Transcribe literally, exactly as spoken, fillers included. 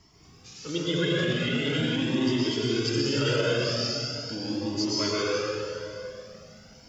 I mean, even if you do this, still have to survive.